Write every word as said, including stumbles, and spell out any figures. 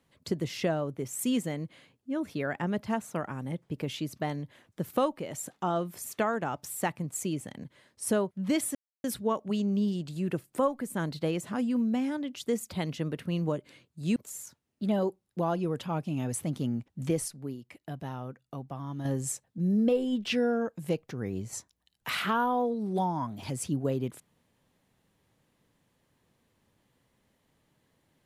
to the show this season, you'll hear Emma Tessler on it because she's been the focus of Startup's second season. So this is what we need you to focus on today, is how you manage this tension between what you... You know, while you were talking, I was thinking this week about Obama's major victories. How long has he waited for?